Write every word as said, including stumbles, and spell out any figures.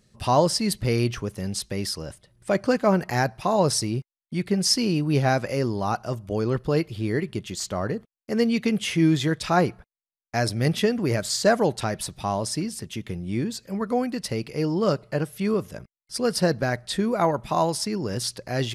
Policies page within Spacelift. If I click on Add Policy, you can see we have a lot of boilerplate here to get you started, and then you can choose your type. As mentioned, we have several types of policies that you can use, and we're going to take a look at a few of them. So let's head back to our policy list. As